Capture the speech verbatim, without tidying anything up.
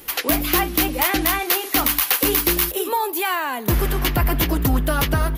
وتحقق امانيكم. مونديال توكو توكو تاكا توكو تو تا تا